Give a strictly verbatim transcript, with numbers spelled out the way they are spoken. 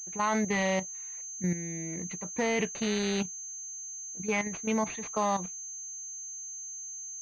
Irlandy, czy to Pyrki, więc mimo wszystko